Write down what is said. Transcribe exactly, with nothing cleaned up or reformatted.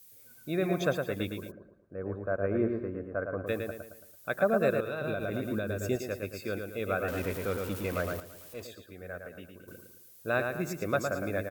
Y ve muchas películas. Le gusta reírse y estar contenta. Acaba de rodar la película de ciencia ficción Eva del director Quique Mayo. Es su primera película. La actriz que más admira